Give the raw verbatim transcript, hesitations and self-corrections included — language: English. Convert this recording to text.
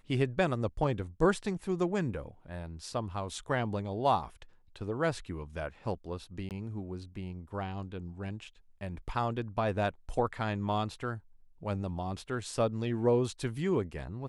He had been on the point of bursting through the window and somehow scrambling aloft to the rescue of that helpless being who was being ground and wrenched and pounded by that porcine monster, when the monster suddenly rose to view again with